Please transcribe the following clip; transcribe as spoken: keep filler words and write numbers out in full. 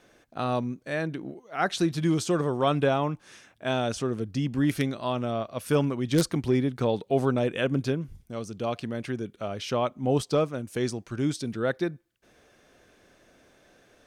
Um, and actually to do a sort of a rundown, uh, sort of a debriefing on a, a film that we just completed called Overnight Edmonton. That was a documentary that I shot most of and Faisal produced and directed.